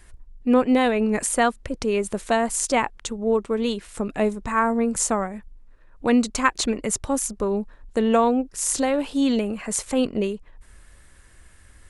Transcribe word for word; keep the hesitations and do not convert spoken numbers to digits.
not knowing that self-pity is the first step toward relief from overpowering sorrow. When detachment is possible, the long, slow healing has faintly